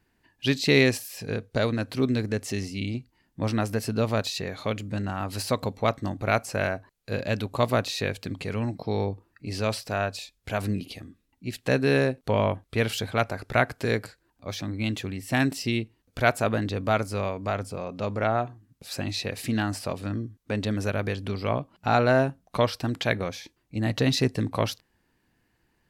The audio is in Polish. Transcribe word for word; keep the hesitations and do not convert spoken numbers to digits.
Życie jest pełne trudnych decyzji. Można zdecydować się choćby na wysokopłatną pracę, edukować się w tym kierunku i zostać prawnikiem. I wtedy po pierwszych latach praktyk, osiągnięciu licencji, praca będzie bardzo, bardzo dobra w sensie finansowym. Będziemy zarabiać dużo, ale kosztem czegoś. I najczęściej tym kosztem